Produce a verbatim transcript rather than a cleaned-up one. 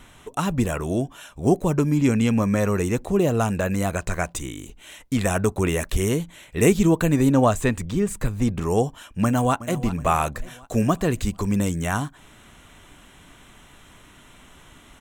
Abiraru gũkũ andũ milioni ĩmwe meroreire kũrĩa London ya gatagati. Ithandũkũ rĩake rĩaigirwo kanitha-inĩ wa Saint Giles Cathedral mwena wa Edinburgh kuma tarĩki ikũmi na inya